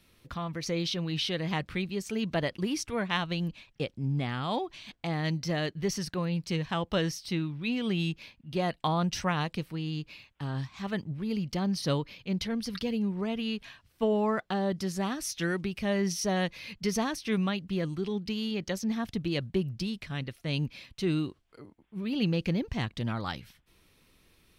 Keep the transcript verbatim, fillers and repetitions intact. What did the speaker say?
conversation we should have had previously, but at least we're having it now. And uh, this is going to help us to really get on track if we uh, haven't really done so in terms of getting ready for a disaster, because uh, disaster might be a little d. It doesn't have to be a big D kind of thing to really make an impact in our life.